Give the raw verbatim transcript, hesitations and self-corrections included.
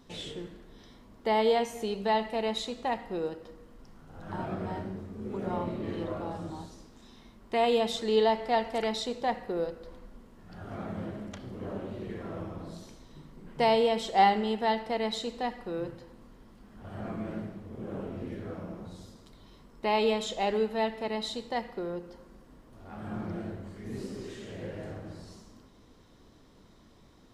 Teljes szívvel keresitek őt? Amen. Uram, irgalmaz. Teljes lélekkel keresitek őt? Amen. Uram, irgalmaz. Teljes elmével keresitek őt? Amen. Uram, irgalmaz. Teljes erővel keresitek őt?